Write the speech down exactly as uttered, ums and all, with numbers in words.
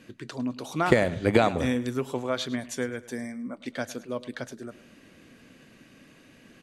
פתרונות תוכנה. כן, לגמרי. וזו חברה שמייצרת אפליקציות, לא אפליקציות, אלא